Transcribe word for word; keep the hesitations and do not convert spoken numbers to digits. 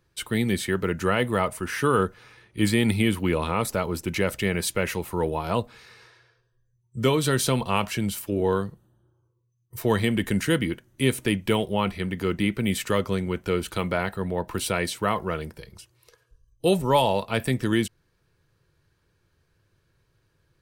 screen this year, but a drag route for sure is in his wheelhouse. That was the Jeff Janis special for a while. Those are some options for for him to contribute if they don't want him to go deep and he's struggling with those comeback or more precise route running things. Overall, I think there is